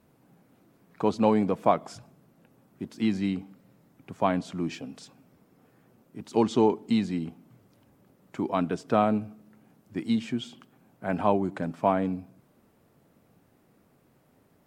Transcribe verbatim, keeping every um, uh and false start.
Because knowing the facts, it's easy to find solutions. It's also easy to understand the issues and how we can find